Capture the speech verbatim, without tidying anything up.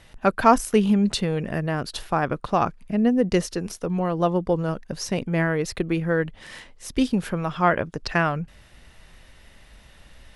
A costly hymn tune announced five o'clock, and in the distance the more lovable note of Saint Mary's could be heard, speaking from the heart of the town.